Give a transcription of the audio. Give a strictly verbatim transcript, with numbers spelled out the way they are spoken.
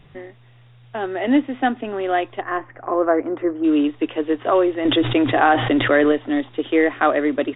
Um, and this is something we like to ask all of our interviewees because it's always interesting to us and to our listeners to hear how everybody